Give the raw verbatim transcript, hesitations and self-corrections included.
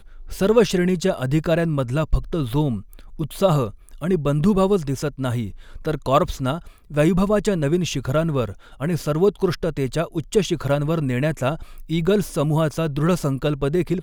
सर्व श्रेणीच्या अधिकाऱ्यांमधला फक्त जोम, उत्साह आणि बंधुभावच दिसत नाही, तर कॉर्प्सना वैभवाच्या नवीन शिखरांवर आणि सर्वोत्कृष्टतेच्या उच्च शिखरांवर नेण्याचा ईगल्स समूहाचा दृढ संकल्प देखील